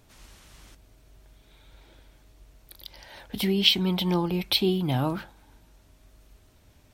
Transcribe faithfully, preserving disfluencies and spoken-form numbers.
Rydw i eisiau mynd yn ôl i'r tŷ nawr.